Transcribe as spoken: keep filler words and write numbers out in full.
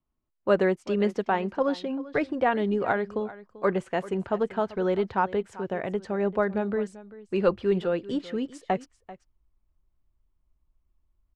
Whether it's demystifying publishing, breaking down a new article, or discussing public health-related topics with our editorial board members, we hope you enjoy each week's ex-